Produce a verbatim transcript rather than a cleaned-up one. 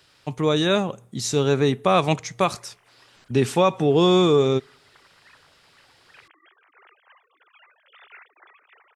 Employeurs, ils se réveillent pas avant que tu partes. Des fois, pour eux, euh,